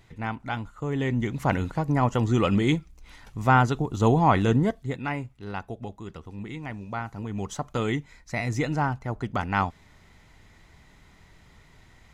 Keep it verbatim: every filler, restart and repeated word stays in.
Việt Nam đang khơi lên những phản ứng khác nhau trong dư luận Mỹ. Và dấu hỏi lớn nhất hiện nay là cuộc bầu cử Tổng thống Mỹ ngày ba tháng mười một sắp tới sẽ diễn ra theo kịch bản nào?